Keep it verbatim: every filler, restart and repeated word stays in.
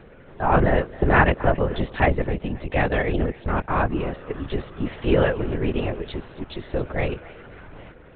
on a thematic level, it just ties everything together. You know, it's not obvious, but you just, you feel it when you're reading it, which is, which is so great.